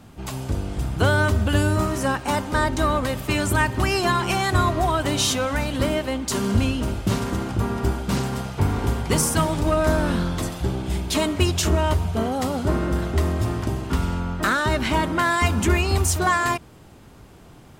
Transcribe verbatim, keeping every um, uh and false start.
The blues are at my door. It feels like we are in a war. This sure ain't living to me. This old world can be trouble. I've had my dreams fly.